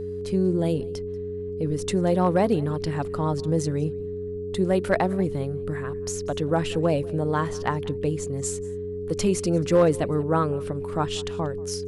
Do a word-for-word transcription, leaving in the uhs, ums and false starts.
Too late. It was too late already not to have caused misery. Too late for everything, perhaps, but to rush away from the last act of baseness, the tasting of joys that were wrung from crushed hearts.